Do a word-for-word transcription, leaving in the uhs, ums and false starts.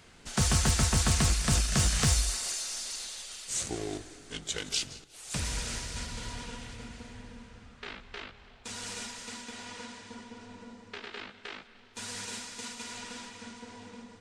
Full intention.